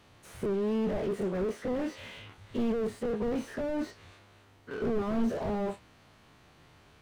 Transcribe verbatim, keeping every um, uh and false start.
see that it's a waistcoat. It is the waistcoat lines of